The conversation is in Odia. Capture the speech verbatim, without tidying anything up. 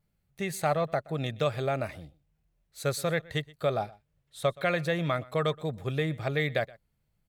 ରାତି ସାର ତାକୁ ନିଦ ହେଲା ନାହିଁ, ଶେଷରେ ଠିକ୍ କଲା, ସକାଳେ ଯାଇ ମାଙ୍କଡ଼କୁ ଭୁଲେଇ ଭାଲେଇ ଡାକି